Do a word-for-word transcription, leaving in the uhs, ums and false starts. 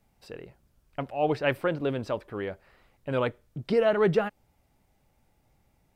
city. I've always, I have friends that live in South Korea, and they're like, get out of Regina.